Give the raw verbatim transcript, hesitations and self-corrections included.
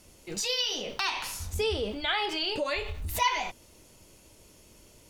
G X C ninety point seven.